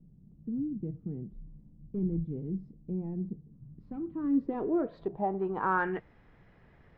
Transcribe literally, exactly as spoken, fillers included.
three different images, and sometimes that works depending on